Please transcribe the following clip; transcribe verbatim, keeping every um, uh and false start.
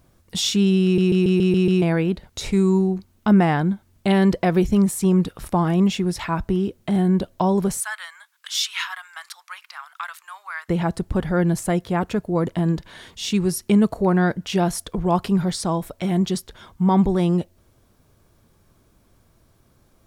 she married to a man and everything seemed fine. She was happy. And all of a sudden, she had a mental breakdown out of nowhere. They had to put her in a psychiatric ward and she was in a corner just rocking herself and just mumbling